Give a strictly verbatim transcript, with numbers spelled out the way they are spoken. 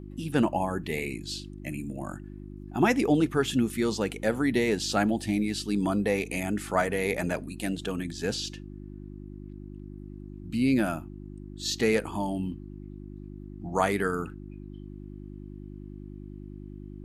even our days anymore. Am I the only person who feels like every day is simultaneously Monday and Friday and that weekends don't exist? Being a stay-at-home writer,